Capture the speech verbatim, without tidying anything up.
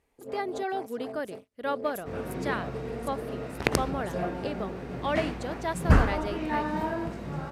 ନୃତ୍ୟାଞ୍ଚଳଗୁଡ଼ିକରେ rubber, ଚା, coffee, କମଳା ଏବଂ ଅଳେଇଚ ଚାଷ କରାଯାଇଥାଏ ।